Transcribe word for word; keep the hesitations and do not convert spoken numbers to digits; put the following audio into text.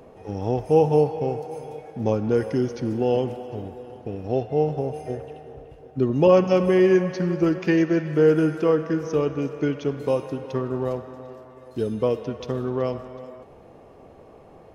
Oh ho ho ho, my neck is too long. Oh ho ho ho ho ho. Never mind, I made it into the cave and bed is dark inside this bitch. I'm about to turn around. Yeah, I'm about to turn around.